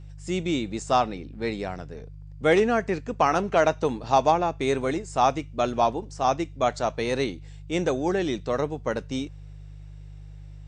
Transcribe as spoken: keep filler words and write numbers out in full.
CBI விசாரணையில் வெளியானது. வெளிநாட்டிற்கு பணம் கடத்தும் ஹவாலா பேர்வழி சாதிக் பல்வாவும் சாதிக் பாட்ஷா பெயரை இந்த ஊழலில் தொடர்புபடுத்தி